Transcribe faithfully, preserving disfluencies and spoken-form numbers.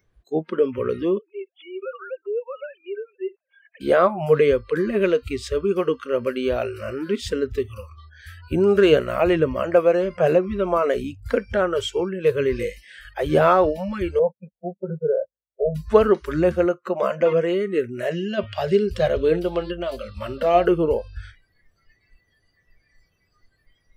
கூப்பிடும் பொழுது நீர் ஜீவனுள்ள தேவனாய் இருந்து ஐயா உம்முடைய பிள்ளைகளுக்கு செவி கொடுக்கிறபடியால் நன்றி செலுத்துகிறோம். இன்றைய நாளிலும் ஆண்டவரே பலவிதமான இக்கட்டான சூழ்நிலைகளிலே ஐயா உம்மை நோக்கி கூப்பிடுகிற ஒவ்வொரு பிள்ளைகளுக்கும் ஆண்டவரே நீர் நல்ல பதில் தர வேண்டும் என்று நாங்கள் மன்றாடுகிறோம்.